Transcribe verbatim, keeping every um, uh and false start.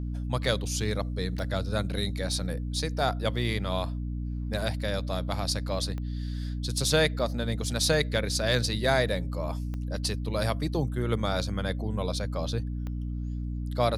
makeutussiirappia, mitä käytetään drinkeissä, niin sitä ja viinaa ja ehkä jotain vähän sekaisin. Sitten sä seikkaat ne niinku siinä seikkarissa ensin jäiden kaa, että sit tulee ihan vitun kylmää ja se menee kunnolla sekaisin. Kaadat